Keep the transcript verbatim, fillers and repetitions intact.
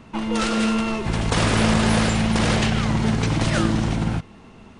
Move!